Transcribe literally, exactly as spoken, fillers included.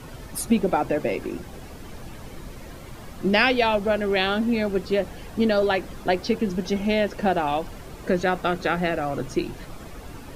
speak about their baby. Now y'all run around here with your, you know, like like chickens with your heads cut off because y'all thought y'all had all the teeth.